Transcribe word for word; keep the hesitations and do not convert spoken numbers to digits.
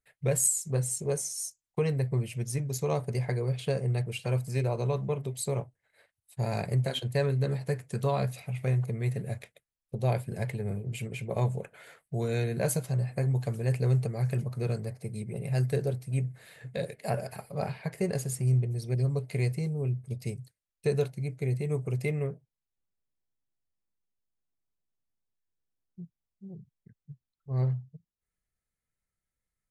بس بس بس كون انك مش بتزيد بسرعة فدي حاجة وحشة، انك مش هتعرف تزيد عضلات برضو بسرعة. فانت عشان تعمل ده محتاج تضاعف حرفيا كمية الاكل، تضاعف الاكل مش مش بأوفر. وللاسف هنحتاج مكملات لو انت معاك المقدرة انك تجيب. يعني هل تقدر تجيب آه، حاجتين اساسيين بالنسبة لي هما الكرياتين والبروتين. تقدر تجيب كرياتين وبروتين. و...